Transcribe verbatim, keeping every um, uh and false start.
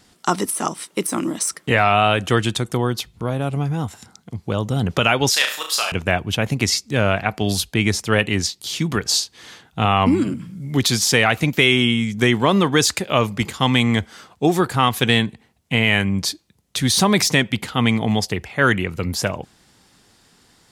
of itself, its own risk. Yeah, uh, Georgia took the words right out of my mouth. Well done. But I will say a flip side of that, which I think is uh, Apple's biggest threat, is hubris. Um, mm. Which is to say, I think they they run the risk of becoming overconfident and to some extent becoming almost a parody of themselves.